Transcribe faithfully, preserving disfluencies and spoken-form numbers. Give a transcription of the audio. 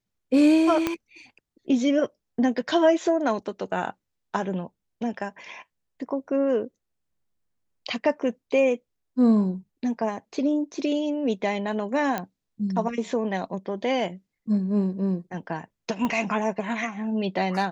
まあ、ええいじる、なんかかわいそうな音とかあるの。なんか、すごく高くって、うん。なんか、チリンチリンみたいなのが、うん。かわいそうな音で、うんうんうん。なんか、ドンガンガラガランみたいな